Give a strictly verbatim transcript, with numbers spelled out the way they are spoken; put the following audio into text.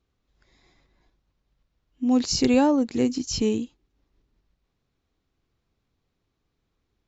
мультсериалы для детей